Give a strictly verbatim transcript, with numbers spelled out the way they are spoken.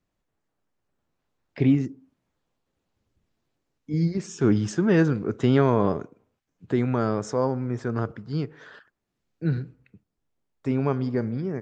Crise. Isso, isso mesmo. Eu tenho, tenho uma, só mencionando rapidinho, uhum. Tem uma amiga minha